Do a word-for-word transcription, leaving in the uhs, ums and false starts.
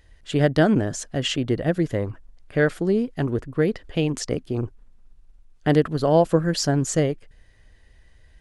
She had done this, as she did everything, carefully and with great painstaking. And it was all for her son's sake.